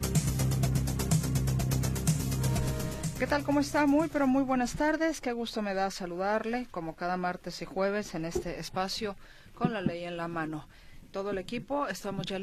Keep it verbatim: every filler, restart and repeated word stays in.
¿Qué tal? ¿Cómo está? Muy, pero muy buenas tardes. Qué gusto me da saludarle, como cada martes y jueves, en este espacio con la ley en la mano. Todo el equipo, estamos ya